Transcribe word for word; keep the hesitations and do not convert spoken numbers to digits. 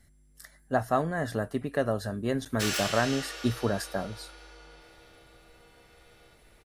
La fauna és la típica dels ambients mediterranis i forestals.